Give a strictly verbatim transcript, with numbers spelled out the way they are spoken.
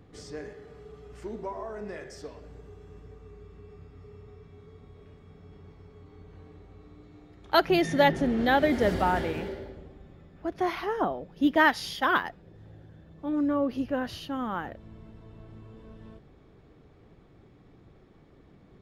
Said it. Fubar and then some. Okay, so that's another dead body. What the hell? He got shot. Oh no, he got shot.